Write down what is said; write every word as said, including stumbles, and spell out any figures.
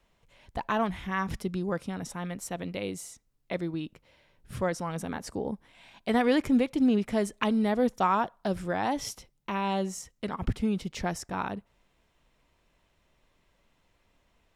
that I don't have to be working on assignments seven days every week for as long as I'm at school. And that really convicted me because I never thought of rest as an opportunity to trust God.